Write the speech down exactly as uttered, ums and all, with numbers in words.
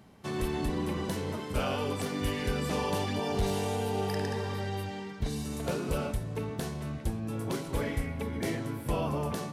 a thousand years or more. A love worth waiting for.